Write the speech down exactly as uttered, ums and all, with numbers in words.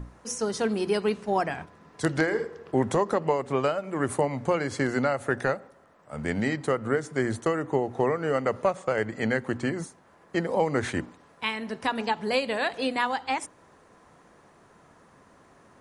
social media reporter. Today, we'll talk about land reform policies in Africa and the need to address the historical colonial and apartheid inequities in ownership. And coming up later in our